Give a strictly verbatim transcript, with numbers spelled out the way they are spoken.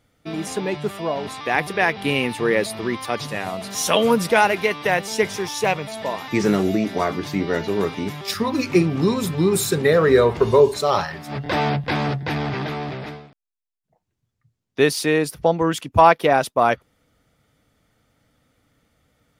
He needs to make the throws. Back-to-back games where he has three touchdowns. Someone's got to get that six or seven spot. He's an elite wide receiver as a rookie. Truly a lose-lose scenario for both sides. This is the Fumblerooski podcast by